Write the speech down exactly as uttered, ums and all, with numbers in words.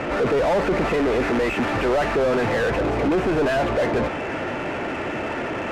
but they also contain the information to direct their own inheritance. And this is an aspect of